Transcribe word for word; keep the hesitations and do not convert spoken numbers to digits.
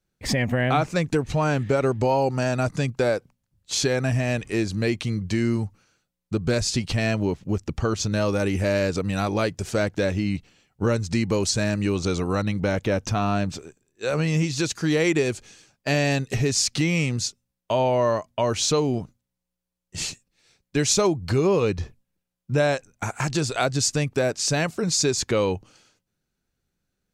San Fran? I think they're playing better ball, man. I think that Shanahan is making do the best he can with, with the personnel that he has. I mean, I like the fact that he runs Deebo Samuels as a running back at times. I mean, he's just creative, and his schemes are are so they're so good that I just I just think that San Francisco